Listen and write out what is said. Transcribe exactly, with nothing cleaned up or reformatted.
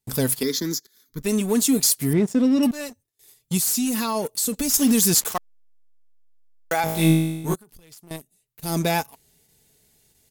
clarifications. But then you, once you experience it a little bit, you see how, so basically there's this car crafting, worker placement, combat,